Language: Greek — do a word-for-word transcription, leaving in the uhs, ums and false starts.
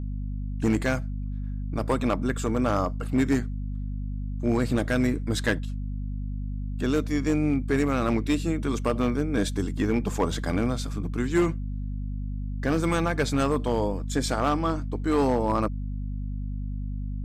γενικά να πάω και να μπλέξω με ένα παιχνίδι που έχει να κάνει με σκάκι. Και λέω ότι δεν περίμενα να μου τύχει. Τέλος πάντων δεν είναι στη τελική, δεν μου το φόρεσε κανένας αυτό το preview. Κανένας δεν με ανάγκασε να δω το Chessarama, το οποίο ανα...